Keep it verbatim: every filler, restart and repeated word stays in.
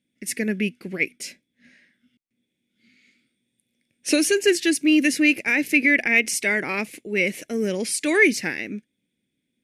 It's going to be great. So since it's just me this week, I figured I'd start off with a little story time.